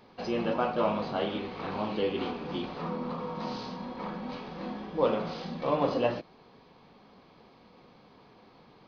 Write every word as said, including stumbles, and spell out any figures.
En la siguiente parte vamos a ir al Monte Grimby. Bueno, vamos a la